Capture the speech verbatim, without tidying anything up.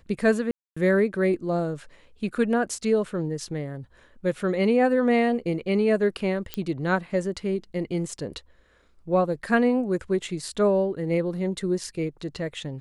Because of his very great love, he could not steal from this man, but from any other man in any other camp he did not hesitate an instant, while the cunning with which he stole enabled him to escape detection.